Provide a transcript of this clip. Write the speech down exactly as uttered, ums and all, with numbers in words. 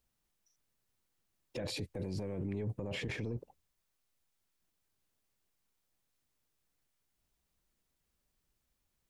Gerçekten izlemedim. Niye bu kadar şaşırdık?